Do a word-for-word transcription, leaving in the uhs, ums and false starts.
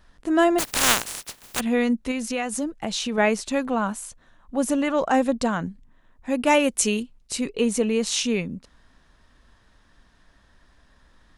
The moment passed, but her enthusiasm as she raised her glass was a little overdone, her gaiety too easily assumed.